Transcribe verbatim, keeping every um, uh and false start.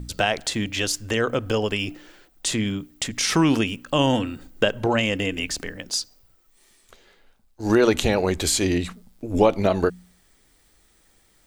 back to just their ability to to truly own that brand and the experience. Really can't wait to see what number